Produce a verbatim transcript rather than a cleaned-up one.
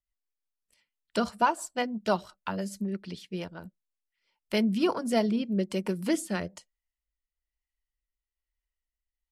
Doch was, wenn doch alles möglich wäre? Wenn wir unser Leben mit der Gewissheit